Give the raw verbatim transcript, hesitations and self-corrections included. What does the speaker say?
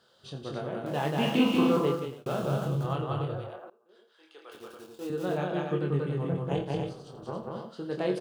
பண்றாங்க. இந்த அடிட்டிவ் புரோட்டோடைப்பிங் நாலு நாலு வகையா பிரிக்கப்படுகிறது. ஸோ இதுதான் ரேபிட் புரோட்டோடைப்பிங்கோட டைப்ஸ் சொல்றோம். ஸோ இந்த டைப்ஸ்